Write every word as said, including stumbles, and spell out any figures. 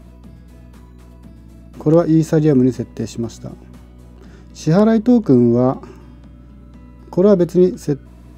これはイーサリアムに設定しました。支払いトークンはこれは別に設